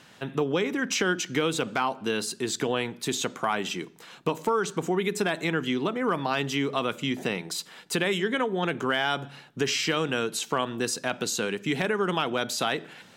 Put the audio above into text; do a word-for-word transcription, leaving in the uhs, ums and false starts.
And the way their church goes about this is going to surprise you. But first, before we get to that interview, let me remind you of a few things. Today, you're going to want to grab the show notes from this episode. If you head over to my website,